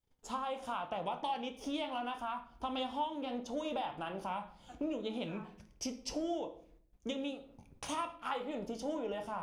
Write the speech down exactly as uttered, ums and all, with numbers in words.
ใช่ค่ะแต่ว่าตอนนี้เที่ยงแล้วนะคะทำไมห้องยังชุ่ยแบบนั้นคะหนูยังเห็นทิชชู่ยังมีคราบไออยู่ในทิชชู่อยู่เลยค่ะ